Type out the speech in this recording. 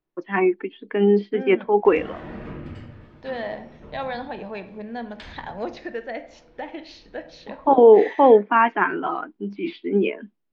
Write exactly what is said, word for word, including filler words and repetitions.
我参与就是跟世界脱轨了。对，要不然的话以后也不会那么惨。我觉得在近代史的时候。后后发展了几十年。